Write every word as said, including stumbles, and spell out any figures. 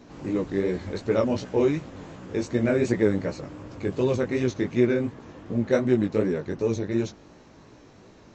Y lo que esperamos hoy es que nadie se quede en casa, que todos aquellos que quieren un cambio en Vitoria, que todos aquellos